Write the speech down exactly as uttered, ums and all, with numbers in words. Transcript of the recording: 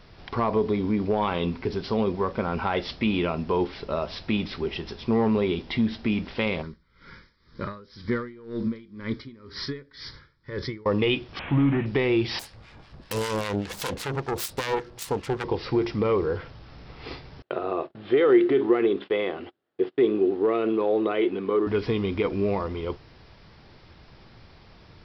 probably rewind because it's only working on high speed on both uh, speed switches. It's normally a two-speed fan. Uh, this is very old, made in nineteen oh six. Has the ornate fluted base and centrifugal start, centrifugal switch motor. Uh, very good running fan. The thing will run all night and the motor doesn't even get warm. You know,